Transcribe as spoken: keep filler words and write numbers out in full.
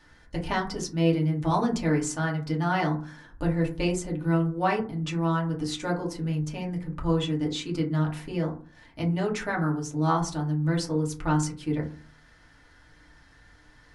The Countess made an involuntary sign of denial, but her face had grown white and drawn with the struggle to maintain the composure that she did not feel, and no tremor was lost on the merciless prosecutor.